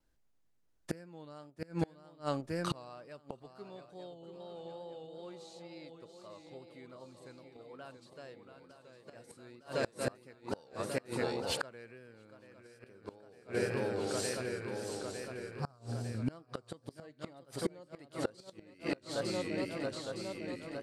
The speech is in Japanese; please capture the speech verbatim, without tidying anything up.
でもなんでもなんかやっぱ僕もこう美味しいとか高級なお店のこうランチタイム安いやつは結構結構惹かれるんですけど、なんかちょっと最近暑くなってきたし。